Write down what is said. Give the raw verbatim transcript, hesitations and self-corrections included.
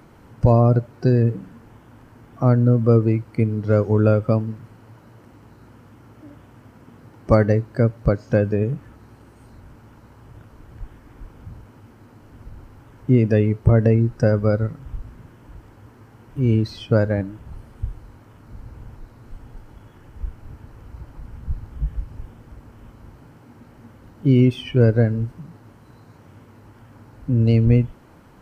பார்த்து அனுபவிக்கின்ற உலகம் படைக்கப்பட்டது. இதை படைத்தவர் ஈஸ்வரன். ஈஸ்வரன் நிமித்த